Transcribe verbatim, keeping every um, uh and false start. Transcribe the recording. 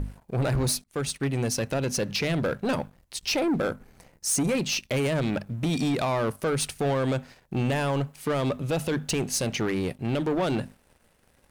when I was first reading this, I thought it said chamber. No, it's chamber. C H A M B E R, first form, noun from the thirteenth century. Number one,